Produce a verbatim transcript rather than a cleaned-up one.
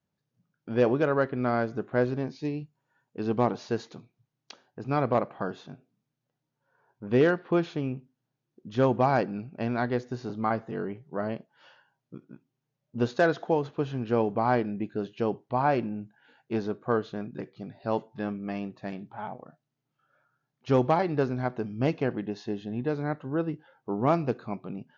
that we got to recognize the presidency is about a system. It's not about a person. They're pushing Joe Biden, and I guess this is my theory, right? The status quo is pushing Joe Biden because Joe Biden is a person that can help them maintain power. Joe Biden doesn't have to make every decision. He doesn't have to really run the company.